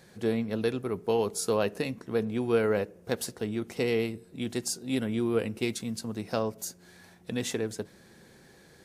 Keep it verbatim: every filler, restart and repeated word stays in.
doing a little bit of both. So I think when you were at PepsiCo U K, you did, you know, you were engaging in some of the health initiatives that